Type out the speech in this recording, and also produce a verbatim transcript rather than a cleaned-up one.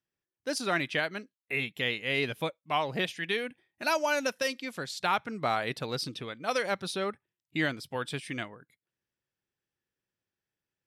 This is Arnie Chapman, aka the Football History Dude, and I wanted to thank you for stopping by to listen to another episode here on the Sports History Network.